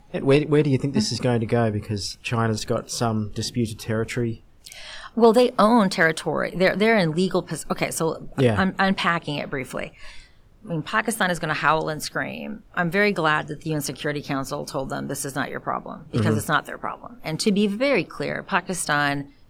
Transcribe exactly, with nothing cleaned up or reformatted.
Where, where do you think this is going to go? Because China's got some disputed territory. Well, they own territory. They're they're in legal pos- Okay, so yeah. I'm unpacking it briefly. I mean, Pakistan is going to howl and scream. I'm very glad that the U N Security Council told them this is not your problem, because mm-hmm. it's not their problem. And to be very clear, Pakistan